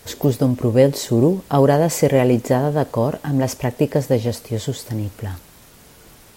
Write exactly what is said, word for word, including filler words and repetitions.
Cadascun d'on prové el suro haurà de ser realitzada d'acord amb les pràctiques de gestió sostenible.